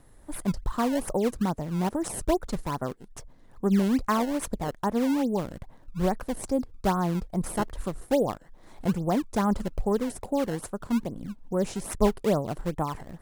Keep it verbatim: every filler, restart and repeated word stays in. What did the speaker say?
and pious old mother never spoke to Favourite, remained hours without uttering a word, breakfasted, dined, and supped for four, and went down to the porter's quarters for company, where she spoke ill of her daughter.